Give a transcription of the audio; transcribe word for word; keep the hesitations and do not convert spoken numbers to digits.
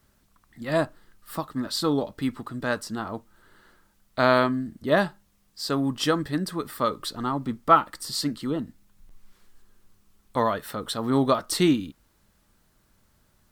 Yeah, fuck me, that's still a lot of people compared to now. Um, yeah, so we'll jump into it, folks, and I'll be back to sync you in. Alright, folks, have we all got a tea?